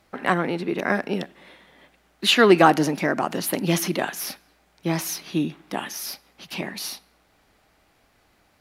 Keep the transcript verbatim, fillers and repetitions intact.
I don't need to be, you know. Surely God doesn't care about this thing. Yes, he does. Yes, he does. He cares.